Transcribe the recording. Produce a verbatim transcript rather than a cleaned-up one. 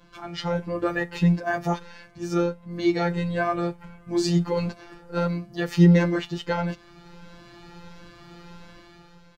anschalten und dann erklingt einfach diese mega geniale Musik und ähm, ja, viel mehr möchte ich gar nicht.